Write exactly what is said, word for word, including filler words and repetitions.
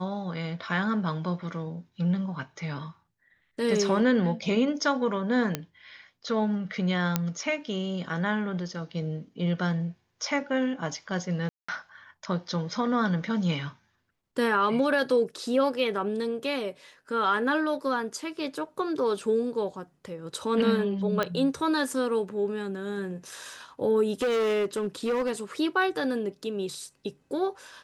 어 예. 다양한 방법으로 읽는 것 같아요. 근데 네. 저는 뭐 개인적으로는 좀 그냥 책이 아날로그적인 일반 책을 아직까지는 더 좀 선호하는 편이에요. 네, 네. 아무래도 기억에 남는 게 그 아날로그한 책이 조금 더 좋은 것 같아요. 저는 뭔가 음. 인터넷으로 보면은 어, 이게 좀 기억에서 휘발되는 느낌이 있, 있고